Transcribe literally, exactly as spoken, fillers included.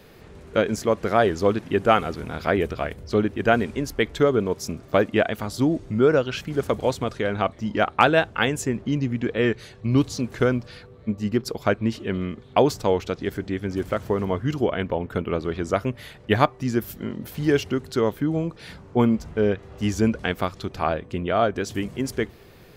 äh, in Slot drei, solltet ihr dann, also in der Reihe drei, solltet ihr dann den Inspekteur benutzen, weil ihr einfach so mörderisch viele Verbrauchsmaterialien habt, die ihr alle einzeln individuell nutzen könnt. Und die gibt es auch halt nicht im Austausch, dass ihr für defensive Flakfeuer nochmal Hydro einbauen könnt oder solche Sachen. Ihr habt diese vier Stück zur Verfügung und äh, die sind einfach total genial. Deswegen Inspekteur